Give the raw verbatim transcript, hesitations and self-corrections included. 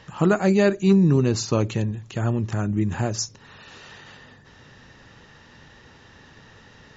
حالا اگر این نون ساکن که همون تنوین هست